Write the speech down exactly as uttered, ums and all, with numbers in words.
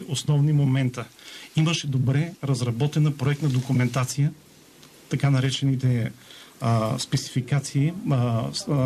основни момента. Имаше добре разработена проектна документация, така наречените а, спецификации, а,